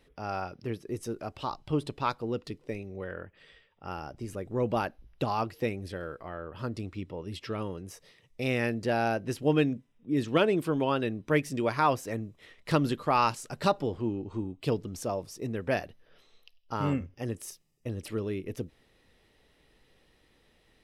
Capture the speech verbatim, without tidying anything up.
uh, there's it's a, a post-apocalyptic thing where uh, these like robot dog things are are hunting people, these drones, and uh, this woman is running from one and breaks into a house and comes across a couple who who killed themselves in their bed, um, mm. and it's and it's really it's a